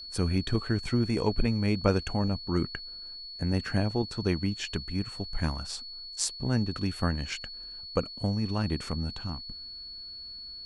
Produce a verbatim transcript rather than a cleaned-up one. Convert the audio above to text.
So he took her through the opening made by the torn-up root, and they traveled till they reached a beautiful palace, splendidly furnished, but only lighted from the top.